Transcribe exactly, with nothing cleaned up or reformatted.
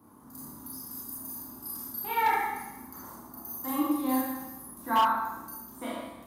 Here. Thank you. Drop. Sit.